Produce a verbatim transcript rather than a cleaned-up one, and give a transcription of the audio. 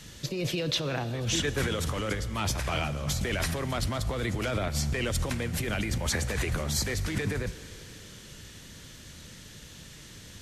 dieciocho grados. Despídete de los colores más apagados, de las formas más cuadriculadas, de los convencionalismos estéticos. Despídete de...